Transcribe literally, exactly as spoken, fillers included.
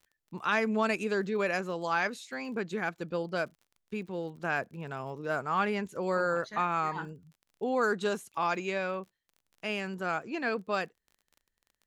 I want to either do it as a live stream, but you have to build up people that, you know, an audience, or oh, um yeah. or just audio. And uh, you know, but